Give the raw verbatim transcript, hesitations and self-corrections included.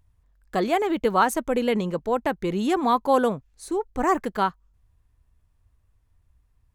கல்யாண வீட்டு வாசப்படில நீங்க போட்ட பெரிய மாக்கோலம் சூப்பரா இருக்குக்கா.